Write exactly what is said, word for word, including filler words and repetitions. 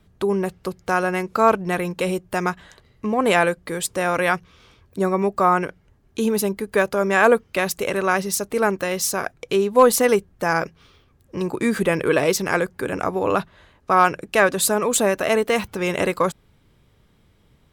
tunnettu tällainen Gardnerin kehittämä moniälykkyysteoria, jonka mukaan ihmisen kykyä toimia älykkäästi erilaisissa tilanteissa ei voi selittää niin kuin yhden yleisen älykkyyden avulla, vaan käytössä on useita eri tehtäviin erikoistuneita